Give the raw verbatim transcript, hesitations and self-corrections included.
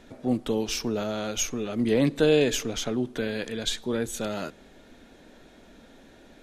appunto sulla, sull'ambiente, sulla salute e la sicurezza